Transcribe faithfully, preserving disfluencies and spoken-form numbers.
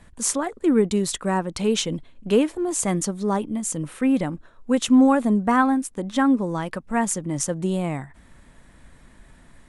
The slightly reduced gravitation gave them a sense of lightness and freedom which more than balanced the jungle-like oppressiveness of the air.